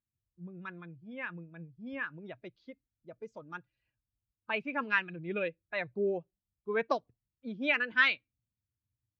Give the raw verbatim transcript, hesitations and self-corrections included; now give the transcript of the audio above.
มึงมันมันเหี้ยมึงมันเหี้ยมึงอย่าไปคิดอย่าไปสนมันไปที่ทำงานมันเดี๋ยวนี้เลยไปกับกูกูไปตบอีเหี้ยนั้นให้